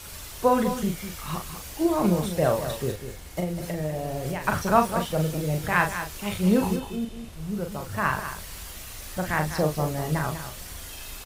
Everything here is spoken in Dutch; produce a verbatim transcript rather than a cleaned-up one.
politiek koehandelsspel speelt. En uh, ja, achteraf, als je dan met iedereen praat, krijg je heel goed in hoe dat dan gaat. Dan gaat het zo van, uh, nou,